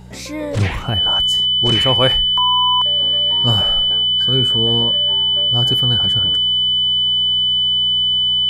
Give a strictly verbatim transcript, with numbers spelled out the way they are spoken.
是有害垃圾，物理烧毁。唉，所以说垃圾分类还是很重要。